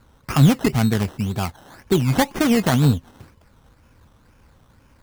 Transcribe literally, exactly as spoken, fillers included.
강력히 반대를 했습니다. 또 이석철 회장이